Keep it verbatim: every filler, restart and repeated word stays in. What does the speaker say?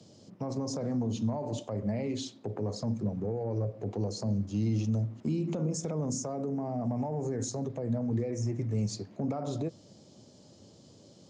Nós lançaremos novos painéis, população quilombola, população indígena, e também será lançada uma, uma nova versão do painel Mulheres em Evidência, com dados de